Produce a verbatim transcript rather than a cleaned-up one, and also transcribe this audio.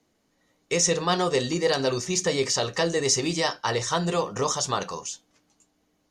Es hermano del líder andalucista y exalcalde de Sevilla Alejandro Rojas Marcos.